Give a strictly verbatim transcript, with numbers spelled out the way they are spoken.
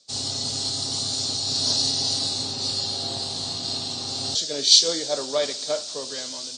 I'm going to show you how to write a cut program on the